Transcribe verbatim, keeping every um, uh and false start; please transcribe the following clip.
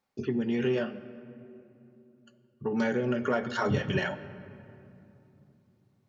พิมพ์วันนี้เรื่องรู้ไหมเรื่องนั้นกลายเป็นข่าวใหญ่ไปแล้ว